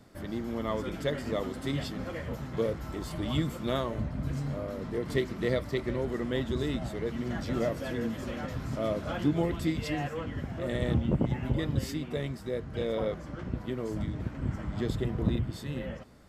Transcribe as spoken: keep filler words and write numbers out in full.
And even when I was in Texas, I was teaching, but it's the youth now. Uh, they're taking, they have taken over the major leagues, so that means you have to uh, do more teaching, and you begin to see things that uh, you know you just can't believe you're seeing.